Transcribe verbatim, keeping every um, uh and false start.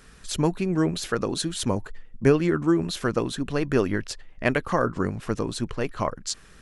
smoking rooms for those who smoke, billiard rooms for those who play billiards, and a card room for those who play cards.